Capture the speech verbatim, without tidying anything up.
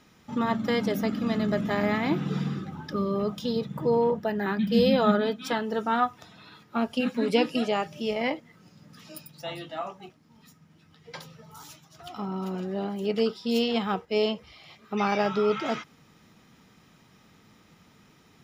महत्व है जैसा कि मैंने बताया है। तो खीर को बना के और चंद्रमा की पूजा की जाती है। और ये देखिए यहाँ पे हमारा दूध